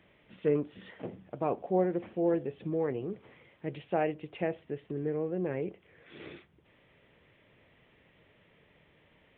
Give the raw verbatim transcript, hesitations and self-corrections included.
since about quarter to four this morning. I decided to test this in the middle of the night.